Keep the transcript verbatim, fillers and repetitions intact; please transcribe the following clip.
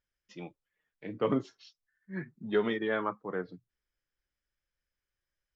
Entonces, yo me iría más por eso.